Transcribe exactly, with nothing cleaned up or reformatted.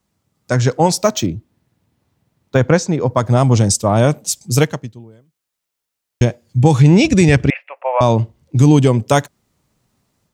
Takže on stačí. To je presný opak náboženstva. A ja zrekapitulujem, že Boh nikdy nepristupoval k ľuďom tak,